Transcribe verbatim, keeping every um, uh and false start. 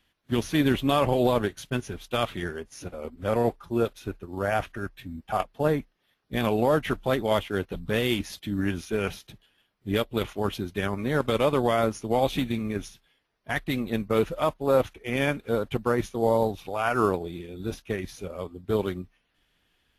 you'll see there's not a whole lot of expensive stuff here. It's uh, metal clips at the rafter to top plate and a larger plate washer at the base to resist the uplift forces down there. But otherwise, the wall sheathing is acting in both uplift and uh, to brace the walls laterally. In this case, uh, the building